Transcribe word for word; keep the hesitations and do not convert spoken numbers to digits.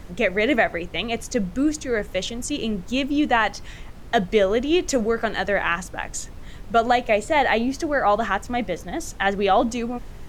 get rid of everything. It's to boost your efficiency and give you that ability to work on other aspects. But like I said, I used to wear all the hats in my business, as we all do.